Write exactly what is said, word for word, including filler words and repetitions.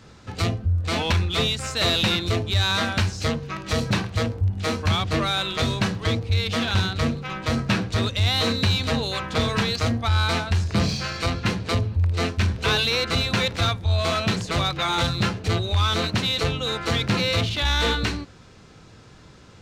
Only selling gas, proper lubrication to any motorist pass. A lady with a Volkswagen wanted lubrication.